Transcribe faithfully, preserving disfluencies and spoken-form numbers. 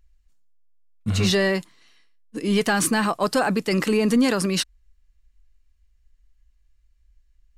Mhm. Čiže je tam snaha o to, aby ten klient nerozmýšľal